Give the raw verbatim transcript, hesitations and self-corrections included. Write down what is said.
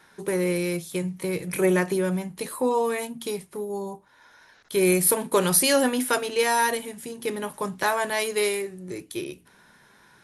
Supe de gente relativamente joven que estuvo, que son conocidos de mis familiares, en fin, que me nos contaban ahí de, de que